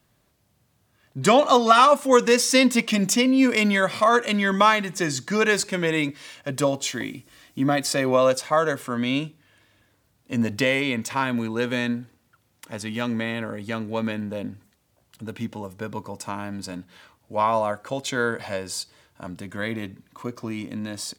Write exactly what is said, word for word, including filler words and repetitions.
Don't allow for this sin to continue in your heart and your mind. It's as good as committing adultery. You might say, well, it's harder for me in the day and time we live in as a young man or a young woman than the people of biblical times. And while our culture has um, degraded quickly in this